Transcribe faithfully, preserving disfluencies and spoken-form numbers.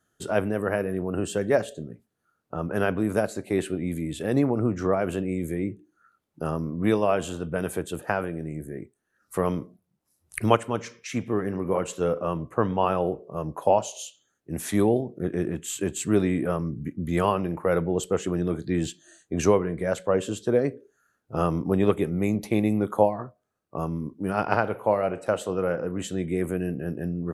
I've never had anyone who said yes to me. Um, and I believe that's the case with E Vs. Anyone who drives an E V um, realizes the benefits of having an E V, from much, much cheaper in regards to um, per mile um, costs in fuel. It, it's, it's really um, beyond incredible, especially when you look at these exorbitant gas prices today. Um, when you look at maintaining the car, um, you know, I, I had a car out of Tesla that I recently gave in and, and, and